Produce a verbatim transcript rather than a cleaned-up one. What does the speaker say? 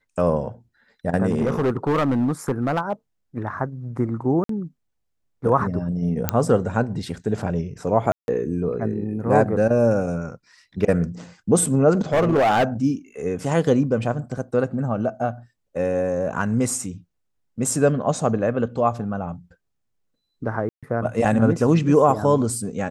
اه كان يعني بياخد الكورة من نص الملعب لحد الجون لوحده. يعني هازارد محدش يختلف عليه صراحة. كان اللاعب راجل. ده جامد. بص بمناسبة حوار ايوه. الوقعات دي، آه، في حاجة غريبة مش عارف انت خدت بالك منها ولا لأ. آه، عن ميسي. ميسي ده من أصعب اللعيبة اللي بتقع في الملعب. ده حقيقي فعلا، يعني ما ما بتلاقوش ميسي ميسي بيقع يا عم. خالص يعني.